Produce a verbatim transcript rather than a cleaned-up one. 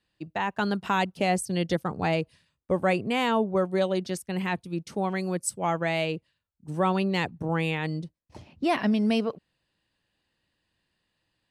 back on the podcast in a different way. But right now, we're really just going to have to be touring with Soiree, growing that brand. Yeah, I mean, Mabel,